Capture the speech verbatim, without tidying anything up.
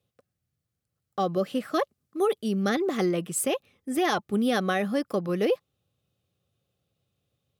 অৱশেষত! মোৰ ইমান ভাল লাগিছে যে আপুনি আমাৰ হৈ ক'বলৈ